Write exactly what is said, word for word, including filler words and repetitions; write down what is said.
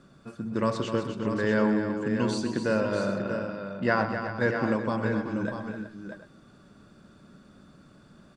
في الدراسة شوية في الكلية، وفي النص كده يعني باكل أو بعمل